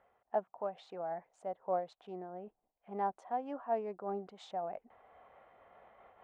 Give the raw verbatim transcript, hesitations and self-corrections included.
"Of course you are," said Horace genially, "and I'll tell you how you're going to show it.